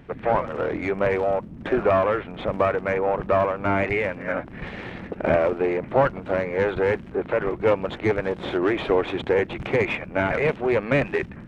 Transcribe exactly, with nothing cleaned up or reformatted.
the formula. You may want two dollars and somebody may want a dollar ninety, and uh, uh, the important thing is that the federal government's giving its resources to education. Now, if we amend it